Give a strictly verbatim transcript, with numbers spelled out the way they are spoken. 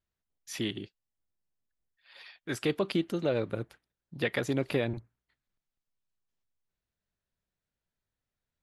Sí, es que hay poquitos, la verdad. Ya casi no quedan.